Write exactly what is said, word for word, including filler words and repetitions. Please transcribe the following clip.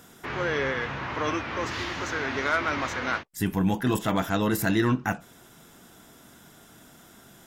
de productos químicos se llegaran a almacenar. Se informó que los trabajadores salieron a